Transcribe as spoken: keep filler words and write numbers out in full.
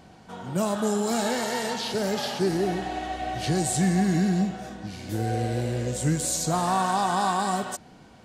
N'amoué chercher Jésus, Jésus ça.